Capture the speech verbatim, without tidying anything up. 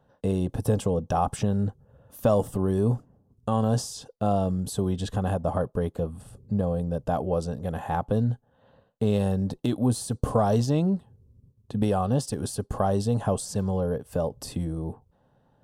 a potential adoption fell through on us. Um, so we just kind of had the heartbreak of knowing that that wasn't going to happen. And it was surprising, to be honest, it was surprising how similar it felt to